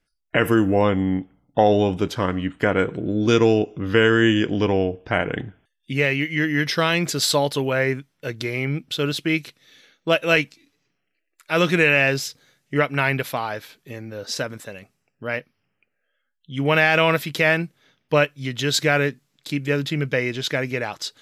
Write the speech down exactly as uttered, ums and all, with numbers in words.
everyone all of the time. You've got a little, very little padding. Yeah, you're you're trying to salt away a game, so to speak. Like like, I look at it as you're up nine to five in the seventh inning, right? You want to add on if you can, but you just got to keep the other team at bay. You just got to get outs.